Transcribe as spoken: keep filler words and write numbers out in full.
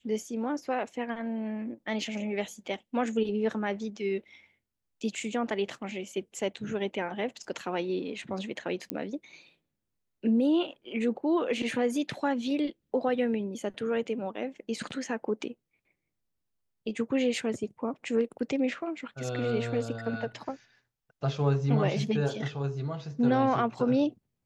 de six mois, soit faire un, un échange universitaire. Moi, je voulais vivre ma vie de d'étudiante à l'étranger. C'est, ça a toujours été un rêve, parce que travailler, je pense que je vais travailler toute ma vie. Mais du coup, j'ai choisi trois villes au Royaume-Uni. Ça a toujours été mon rêve, et surtout, c'est à côté. Et du coup, j'ai choisi quoi? Tu veux écouter mes choix? Genre, qu'est-ce que j'ai choisi comme Euh, top trois? T'as choisi Ouais, je vais te Manchester, t'as dire. choisi Manchester Non, un United. premier.